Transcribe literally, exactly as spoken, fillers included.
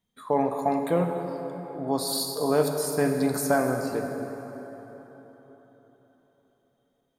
Honker was left standing silently.